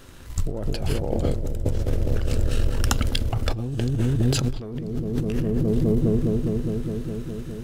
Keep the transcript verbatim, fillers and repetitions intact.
Waterfall. Upload. It's uploading.